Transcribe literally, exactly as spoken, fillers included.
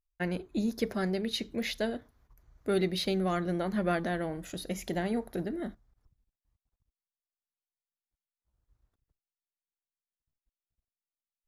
Hani iyi ki pandemi çıkmış da böyle bir şeyin varlığından haberdar olmuşuz. Eskiden yoktu, değil mi?